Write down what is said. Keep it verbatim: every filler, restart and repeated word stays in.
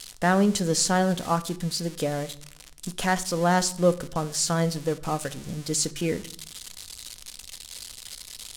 Bowing to the silent occupants of the garret, he cast a last look upon the signs of their poverty and disappeared.